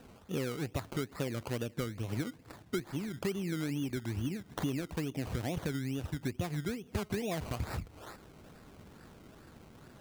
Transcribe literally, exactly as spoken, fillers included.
euh, au parquet près de la cour d'appel d'Orion, aussi Pauline Lemonnier de Gouville, qui est maître de conférence à l'université Paris deux, Panthéon en face.